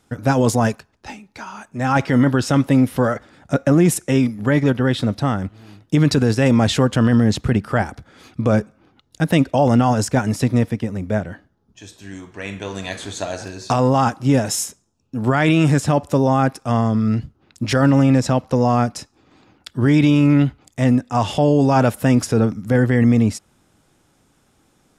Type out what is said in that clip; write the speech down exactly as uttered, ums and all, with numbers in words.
that was like, thank God. Now I can remember something for a, at least a regular duration of time. Mm. Even to this day, my short-term memory is pretty crap. But I think all in all, it's gotten significantly better. Just through brain building exercises? A lot, yes. Writing has helped a lot. Um, journaling has helped a lot. Reading, and a whole lot of thanks to the very, very many